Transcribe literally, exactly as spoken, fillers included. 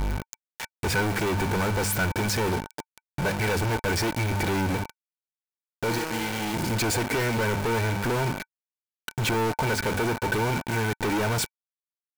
Es algo que te tomas bastante en serio. Mira, eso me parece increíble. Oye, y yo sé que, bueno, por ejemplo, yo con las cartas de Pokémon me metería más